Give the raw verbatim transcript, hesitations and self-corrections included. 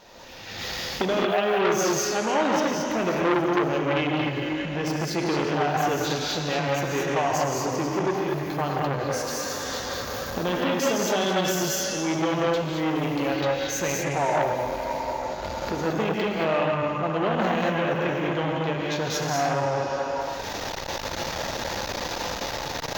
You know, I was, I'm always kind of moved when I read this particular passage in the Acts of the Apostles to put it in context. And I think sometimes we don't really get Saint Paul. Because I think, um, on the one hand, I think we don't get just how